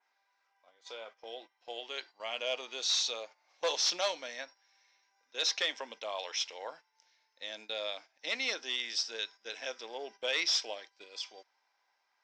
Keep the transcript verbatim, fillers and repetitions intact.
Like I said, I pulled, pulled it right out of this uh, little snowman. This came from a dollar store. And uh, any of these that, that have the little base like this will